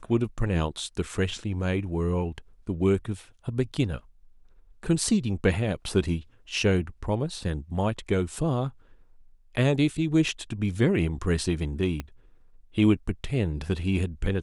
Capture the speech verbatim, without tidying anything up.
would have pronounced the freshly made world the work of a beginner. Conceding perhaps that he showed promise and might go far, and if he wished to be very impressive indeed, he would pretend that he had penetrated